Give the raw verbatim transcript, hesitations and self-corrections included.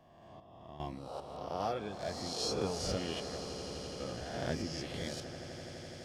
Um, a lot of it, I think, still centers. Uh, I think they can.